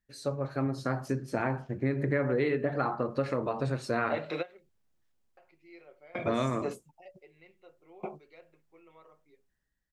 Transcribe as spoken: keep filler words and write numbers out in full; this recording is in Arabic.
السفر خمس ساعات ست ساعات، لكن انت كده بقى ايه داخل على تلتاشر اربعتاشر انت ساعة. داخل كتيرة فاهم، بس اه. تستحق ان انت تروح بجد في كل مرة فيها.